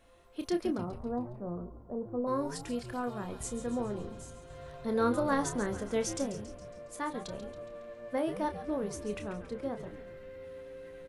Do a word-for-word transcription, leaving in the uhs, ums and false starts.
He took him out to restaurants and for long streetcar rides in the mornings, and on the last night of their stay, Saturday, they got gloriously drunk together.